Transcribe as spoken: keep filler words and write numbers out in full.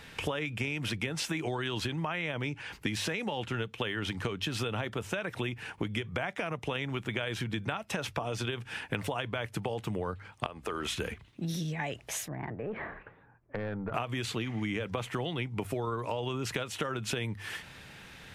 play games against the Orioles in Miami, these same alternate players and coaches then hypothetically would get back on a plane with the guys who did not test positive and fly back to Baltimore on Thursday. Yikes, Randy. And obviously we had Buster Olney before all of this got started saying,